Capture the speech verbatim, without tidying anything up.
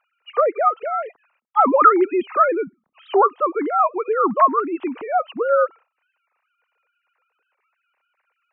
Hey, guys! I'm wondering if he's trying to sort something out with their rubber-eating cats, where...